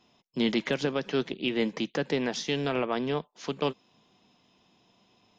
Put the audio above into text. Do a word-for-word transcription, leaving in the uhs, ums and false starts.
Nire ikasle batzuek identitate nazionala baino futbol